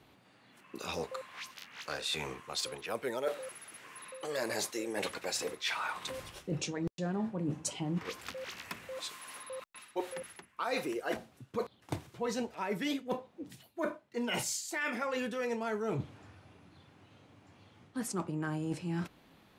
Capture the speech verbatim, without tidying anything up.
The Hulk, I assume, must have been jumping on it. Man has the mental capacity of a child. The Dream Journal? What are you, ten? Well, Ivy? I put poison ivy? What, what in the Sam hell are you doing in my room? Let's not be naive here.